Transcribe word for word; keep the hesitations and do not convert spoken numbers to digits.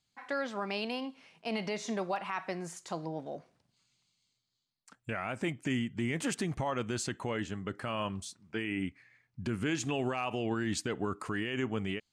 factors remaining in addition to what happens to Louisville. Yeah, I think the the interesting part of this equation becomes the divisional rivalries that were created when the